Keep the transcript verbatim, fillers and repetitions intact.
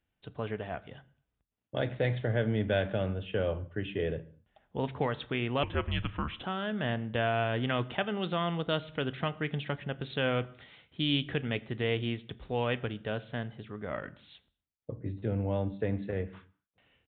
It's a pleasure to have you. Mike, thanks for having me back on the show. Appreciate it. Well, of course, we loved having you the first time, and, uh, you know, Kevin was on with us for the trunk reconstruction episode. He couldn't make today. He's deployed, but he does send his regards. Hope he's doing well and staying safe.